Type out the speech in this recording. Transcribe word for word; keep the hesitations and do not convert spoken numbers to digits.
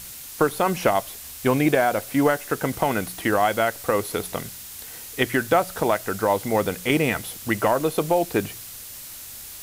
For some shops, you'll need to add a few extra components to your I VAC Pro system. If your dust collector draws more than eight amps, regardless of voltage,